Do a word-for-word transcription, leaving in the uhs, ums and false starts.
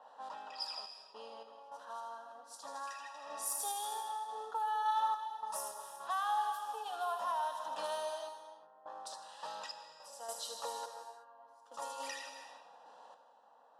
Such a bit to be